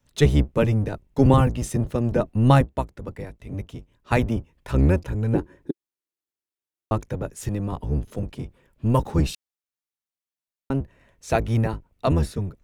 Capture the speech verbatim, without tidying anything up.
ꯆꯍꯤ ꯄꯔꯤꯡꯗ ꯀꯨꯃꯥꯔꯒꯤ ꯁꯤꯟꯐꯝꯗ ꯃꯥꯏ ꯄꯥꯛꯇꯕ ꯀꯌꯥ ꯊꯦꯡꯅꯈꯤ ꯍꯥꯏꯗꯤ ꯊꯪꯅ ꯊꯪꯅꯅ ꯄꯥꯛꯇꯕ ꯁꯤꯅꯦꯃꯥ ꯑꯍꯨꯝ ꯐꯣꯡꯈꯤ, ꯃꯈꯣꯏꯁꯤꯡ ꯁꯥꯒꯤꯅꯥ ꯑꯃꯁꯨꯡ